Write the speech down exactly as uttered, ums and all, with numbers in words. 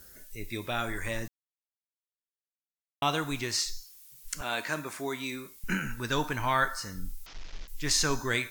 If you'll bow your head. Father, we just uh, come before you with open hearts and just so grateful